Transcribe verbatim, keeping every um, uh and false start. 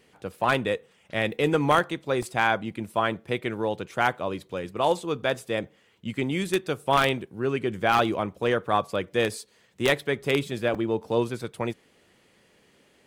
to find it. And in the Marketplace tab, you can find pick and roll to track all these plays. But also with Betstamp, you can use it to find really good value on player props like this. The expectation is that we will close this at twenty.